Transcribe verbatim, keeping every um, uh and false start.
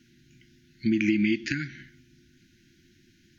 Millimeter,